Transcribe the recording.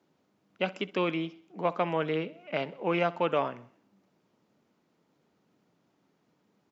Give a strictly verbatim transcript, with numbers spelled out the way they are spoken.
Yakitori, Guacamole and Oyakodon